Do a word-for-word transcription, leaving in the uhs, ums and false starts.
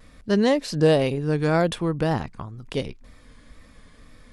The next day, the guards were back on the gate.